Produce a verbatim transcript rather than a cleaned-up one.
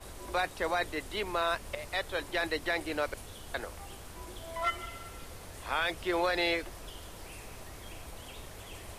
batte wadde dimma e etol jande janginoɓe ano hanki woni